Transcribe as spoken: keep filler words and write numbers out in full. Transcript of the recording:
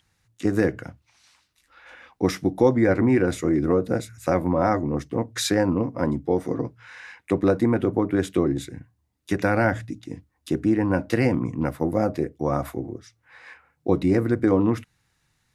Και δέκα. Ώσπου κόμπει αρμύρας ο ιδρώτας, θαύμα άγνωστο, ξένο, ανυπόφορο, το πλατή μέτωπό του εστόλισε και ταράχτηκε και πήρε να τρέμει, να φοβάται ο άφοβος, ότι έβλεπε ο νους